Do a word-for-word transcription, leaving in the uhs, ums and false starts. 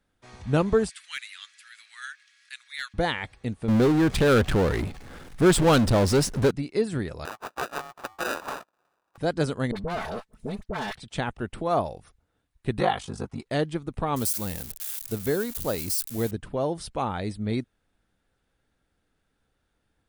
Numbers twenty on Through the Word, and we are back in familiar territory. Verse one tells us that the Israelites... If that doesn't ring a bell, think back to chapter twelve. Kadesh is at the edge of the Promised Land, the very place where the twelve spies made...